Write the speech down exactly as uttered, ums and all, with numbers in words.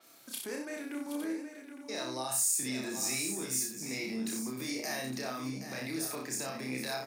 Finn made into a movie? Yeah, Lost City of the Z was made into a movie, and um, my newest book is now being adapted.